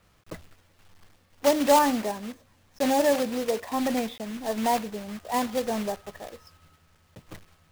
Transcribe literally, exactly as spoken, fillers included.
When drawing guns, Sonoda would use a combination of magazines and his own replicas.